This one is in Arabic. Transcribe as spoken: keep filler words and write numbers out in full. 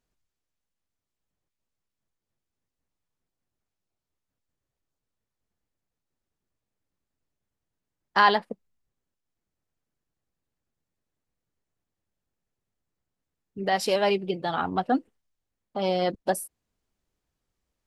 على فكرة ده شيء غريب جدا عامة. آه، بس